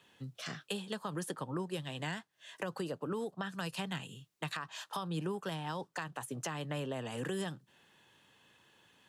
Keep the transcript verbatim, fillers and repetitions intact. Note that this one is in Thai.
เอ๊ะแล้วความรู้สึกของลูกยังไงนะเราคุยกับลูกมากน้อยแค่ไหนนะคะพอมีลูกแล้วการตัดสินใจในหลายๆเรื่อง